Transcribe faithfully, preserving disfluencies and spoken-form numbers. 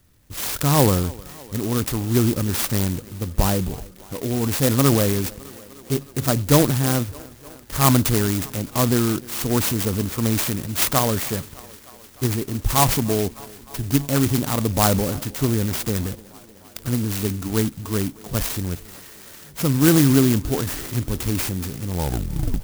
scholar in order to really understand the Bible. Or to say it another way is, if I don't have commentaries and other sources of information and scholarship, is it impossible to get everything out of the Bible and to truly understand it? I think this is a great, great question with some really, really important implications in a lot of